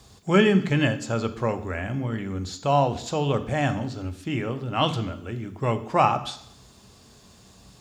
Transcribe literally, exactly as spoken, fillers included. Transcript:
William Knitz has a program where you install solar panels in a field and ultimately you grow crops